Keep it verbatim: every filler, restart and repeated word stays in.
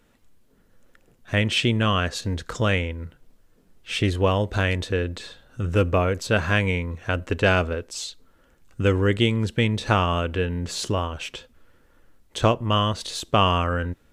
Ain't she nice and clean? She's well painted, the boats are hanging at the davits, the rigging's been tarred and slashed, topmast, spar and